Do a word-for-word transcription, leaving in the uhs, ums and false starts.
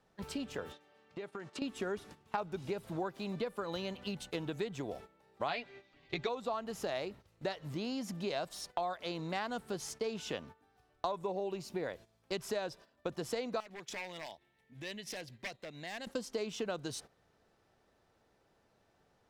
teachers. Different teachers have the gift working differently in each individual, right? It goes on to say that these gifts are a manifestation of the Holy Spirit. It says, but the same God works all in all. Then it says, but the manifestation of the